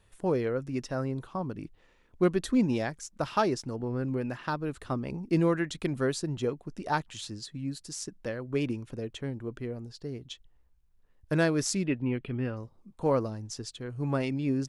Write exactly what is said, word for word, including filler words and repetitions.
foyer of the Italian comedy, where between the acts the highest noblemen were in the habit of coming in order to converse and joke with the actresses who used to sit there waiting for their turn to appear on the stage. And I was seated near Camille, Coraline's sister, whom I amused